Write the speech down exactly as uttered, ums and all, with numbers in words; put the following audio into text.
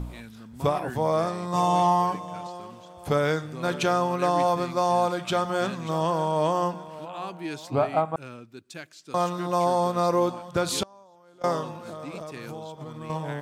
فاعف عنا فإنك أولى بذلك منا وألا نرد سائلا